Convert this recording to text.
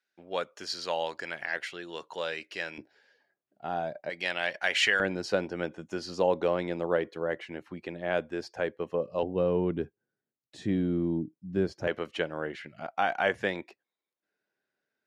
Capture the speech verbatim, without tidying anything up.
what this is all going to actually look like. And uh, again, I, I share in the sentiment that this is all going in the right direction. If we can add this type of a, a load to this type of generation, I, I think